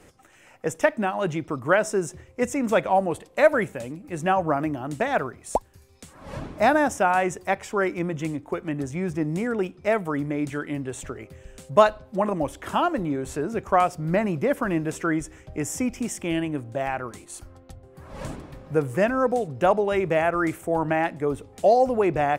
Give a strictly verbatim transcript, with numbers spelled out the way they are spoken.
As technology progresses, it seems like almost everything is now running on batteries. N S I's X-ray imaging equipment is used in nearly every major industry, but one of the most common uses across many different industries is C T scanning of batteries. The venerable double A battery format goes all the way back